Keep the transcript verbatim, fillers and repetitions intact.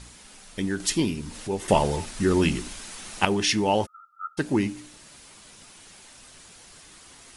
and your team will follow your lead. I wish you all a fantastic week.